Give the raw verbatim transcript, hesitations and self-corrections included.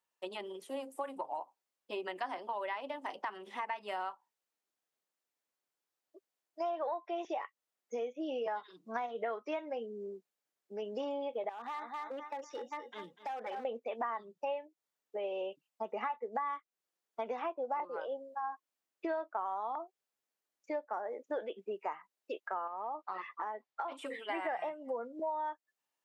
để nhìn suốt phố đi bộ thì mình có thể ngồi đấy đến khoảng tầm hai ba giờ. Nghe cũng ok chị ạ. Thế thì uh, ngày đầu tiên mình mình đi cái đó ha, ha đi theo chị ha. Ừ. Sau đấy mình sẽ bàn thêm về ngày thứ hai thứ ba. Ngày thứ hai thứ ba thì em uh, chưa có chưa có dự định gì cả. Chị có ờ, uh, oh, là... bây giờ em muốn mua